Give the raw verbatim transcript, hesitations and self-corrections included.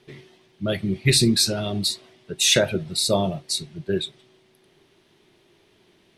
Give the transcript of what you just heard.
making hissing sounds that shattered the silence of the desert.